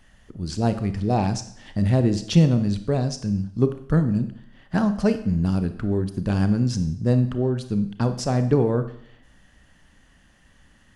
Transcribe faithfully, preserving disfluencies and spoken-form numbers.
was likely to last, and had his chin on his breast and looked permanent, Hal Clayton nodded towards the diamonds and then towards the outside door.